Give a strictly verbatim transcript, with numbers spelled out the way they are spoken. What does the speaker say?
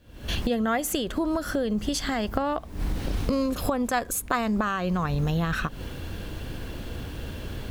อย่างน้อยสี่ทุ่มเมื่อคืนพี่ชัยก็ควรจะสแตนบายหน่อยไหมอะค่ะ